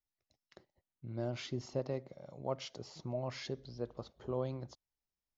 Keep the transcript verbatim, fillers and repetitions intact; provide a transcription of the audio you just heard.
Melchizedek watched a small ship that was ploughing its